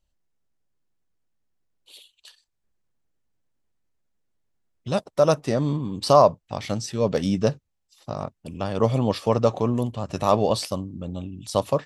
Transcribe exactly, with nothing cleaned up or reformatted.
لا، تلات ايام صعب عشان سيوة بعيدة. فاللي هيروح المشوار ده كله انتوا هتتعبوا اصلا من السفر.